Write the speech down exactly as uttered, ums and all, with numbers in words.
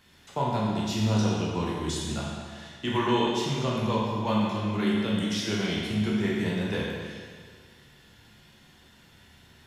소방당국이 진화 작업을 벌이고 있습니다. 이불로 신관과 구관 건물에 있던 육십여 명이 긴급 대피했는데